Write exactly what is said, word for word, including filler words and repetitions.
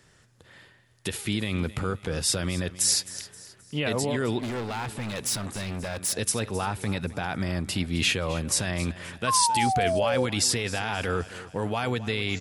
defeating the purpose. I mean, it's yeah, it's, well, you're you're laughing at something that's it's like laughing at the Batman T V show and saying that's stupid. Why would he say that, or or why would they